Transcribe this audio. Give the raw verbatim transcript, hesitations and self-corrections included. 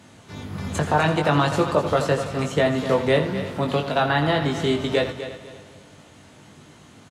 Sekarang kita masuk ke proses pengisian nitrogen. Untuk tekanannya di C tiga.